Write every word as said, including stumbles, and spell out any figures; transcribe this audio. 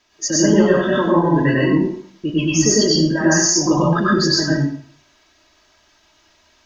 sa meilleure performance de l'année et dix-septième place au Grand Prix d'Australie.